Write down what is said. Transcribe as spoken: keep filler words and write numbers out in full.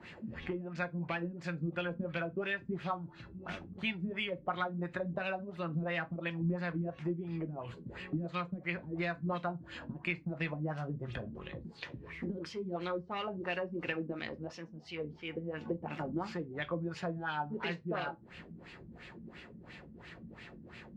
que ens acompanyen sens dubte les temperatures. Si fa quinze dies parlàvem de trenta graus, doncs ara ja parlem més aviat de vint graus. Ja es nota, que, ja es nota aquesta davallada de temperatures. Doncs sí, el nou sol encara es incrementa més, la sensació així de, de tardor, no? Sí, ja comença ja a girar.